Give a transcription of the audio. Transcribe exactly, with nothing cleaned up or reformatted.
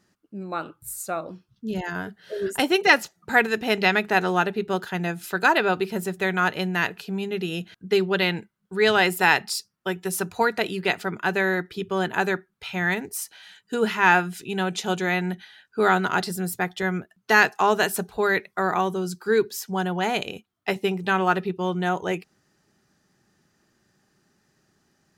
months. So yeah, was- I think that's part of the pandemic that a lot of people kind of forgot about, because if they're not in that community, they wouldn't realize that like the support that you get from other people and other parents who have, you know, children who are on the autism spectrum, that all that support or all those groups went away. I think not a lot of people know, like,